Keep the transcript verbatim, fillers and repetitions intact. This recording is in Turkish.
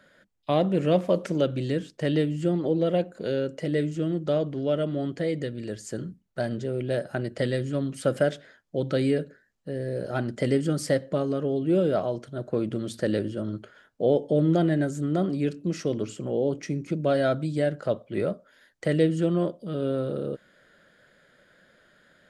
Abi raf atılabilir. Televizyon olarak e, televizyonu daha duvara monte edebilirsin. Bence öyle hani televizyon bu sefer odayı e, hani televizyon sehpaları oluyor ya altına koyduğumuz televizyonun. O ondan en azından yırtmış olursun. O çünkü bayağı bir yer kaplıyor. Televizyonu